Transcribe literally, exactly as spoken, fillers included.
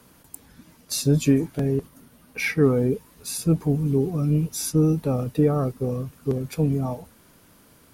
此举被视为斯普鲁恩斯的第二个个重要